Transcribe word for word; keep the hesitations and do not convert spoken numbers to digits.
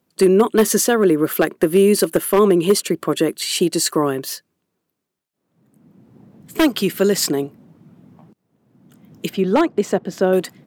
do not necessarily reflect the views of the Farming History Project she describes. Thank you for listening. If you like this episode,